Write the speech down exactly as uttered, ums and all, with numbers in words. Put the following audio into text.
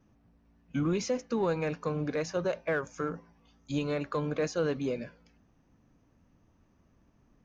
Luisa estuvo en el Congreso de Erfurt y en el Congreso de Viena.